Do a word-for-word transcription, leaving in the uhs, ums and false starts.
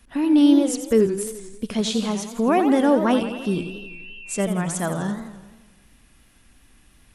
Her name is Boots because she has four little white feet, said Marcella.